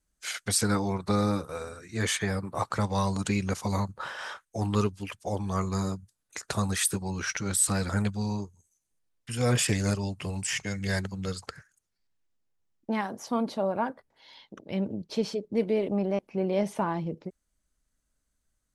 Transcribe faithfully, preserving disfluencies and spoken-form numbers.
Mesela orada e, yaşayan akrabalarıyla falan onları bulup onlarla tanıştı, buluştu vesaire. Hani bu güzel şeyler olduğunu düşünüyorum yani bunların. Yani sonuç olarak em, çeşitli bir milletliliğe sahip.